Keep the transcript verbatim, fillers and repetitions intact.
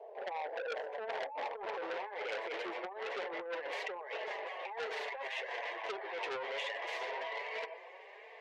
Uh, the narrative, if you want to learn a story, and the structure, individual missions.